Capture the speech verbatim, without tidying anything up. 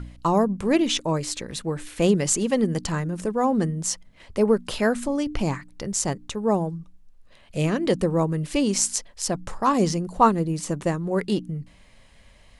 Our British oysters were famous even in the time of the Romans. They were carefully packed and sent to Rome. And at the Roman feasts, surprising quantities of them were eaten.